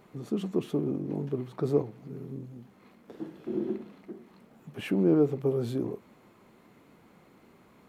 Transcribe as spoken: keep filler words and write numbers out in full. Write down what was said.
Слышал то, что он сказал. Почему меня это поразило?